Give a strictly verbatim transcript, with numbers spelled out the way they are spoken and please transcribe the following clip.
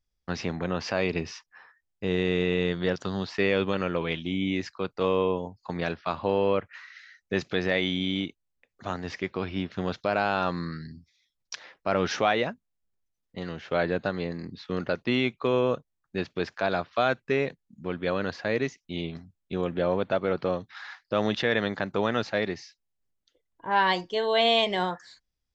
así en Buenos Aires. Eh, vi hartos museos, bueno, el obelisco, todo, comí alfajor. Después de ahí, ¿para dónde es que cogí? Fuimos para, mm, para Ushuaia. En Ushuaia también estuve un ratico. Después Calafate, volví a Buenos Aires y, y volví a Bogotá, pero todo, todo muy chévere. Me encantó Buenos Aires. Ay, qué bueno.